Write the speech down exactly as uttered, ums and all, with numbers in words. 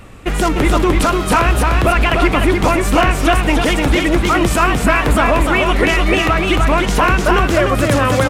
Some people do tough times, but I gotta keep a few points last just in case, giving you unsigned signs. I hope you're looking at me like it's lunchtime. I know there was a time where